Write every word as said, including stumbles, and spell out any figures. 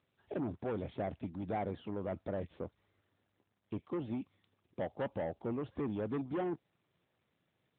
e non puoi lasciarti guidare solo dal prezzo. E così, poco a poco, l'Osteria del Bianco